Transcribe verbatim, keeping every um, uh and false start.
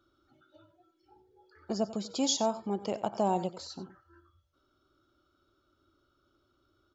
запусти шахматы от алекса